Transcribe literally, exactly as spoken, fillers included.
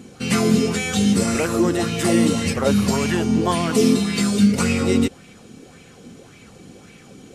Проходит день, проходит ночь.